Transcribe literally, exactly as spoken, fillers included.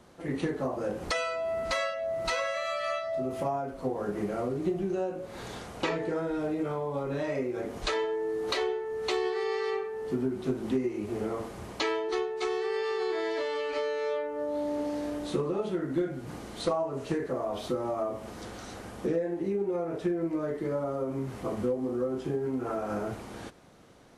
You kick off that to the five chord, you know. You can do that like, uh, you know, an A, like to the, to the D, you know. So those are good, solid kickoffs. Uh, and even on a tune like um, a Bill Monroe tune, uh,